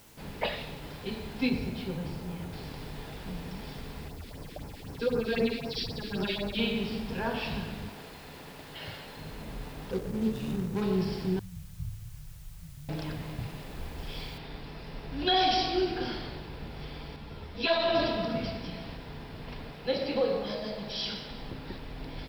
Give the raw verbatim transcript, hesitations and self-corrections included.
И тысячи во сне. Кто говорит, что на войне не страшно, тот ничего не знает. Знаешь, Юлька, я против дурости, но сегодня она не в счет.